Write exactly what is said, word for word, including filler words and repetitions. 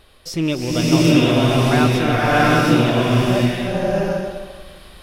Sing it, will they not sing it? Crowd sing it, crowd sing it.